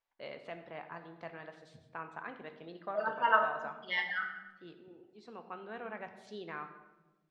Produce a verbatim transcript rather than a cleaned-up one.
ehm, sempre all'interno della stessa stanza, anche perché mi Con ricordo la sala qualcosa. piena. Sì, mhmm, diciamo quando ero ragazzina